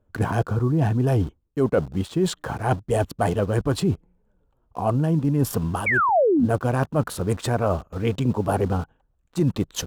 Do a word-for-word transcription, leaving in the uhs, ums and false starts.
ग्राहकहरूले हामीलाई एउटा विशेष खराब ब्याच बाहिर गएपछि अनलाइन दिने सम्भावित नकारात्मक समीक्षा र रेटिङको बारेमा चिन्तित छु।